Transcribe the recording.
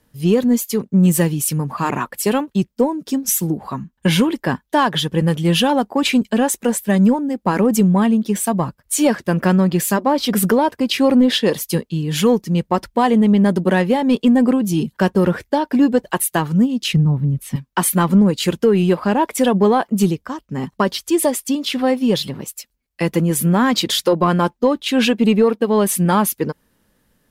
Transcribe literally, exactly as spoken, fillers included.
верностью, независимым характером и тонким слухом. Жулька также принадлежала к очень распространенной породе маленьких собак. Тех тонконогих собачек с гладкой черной шерстью и желтыми подпалинами над бровями и на груди, которых так любят отставные чиновницы. Основной чертой ее характера была деликатная, почти застенчивая вежливость. Это не значит, чтобы она тотчас же перевертывалась на спину,